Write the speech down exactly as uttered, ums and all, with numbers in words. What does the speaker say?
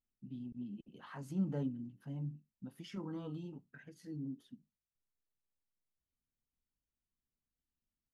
بي بي حزين دايما، فاهم؟ مفيش اغنيه ليه بحس ان